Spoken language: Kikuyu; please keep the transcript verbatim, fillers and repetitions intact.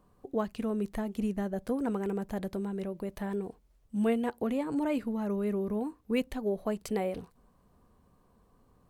wa kilomita ngiri ithathatũ na magana matandatũ ma mĩrongo ĩtano. Mwena ũrĩa mũraihu wa rũĩ rũrũ wĩtagwo White Nile.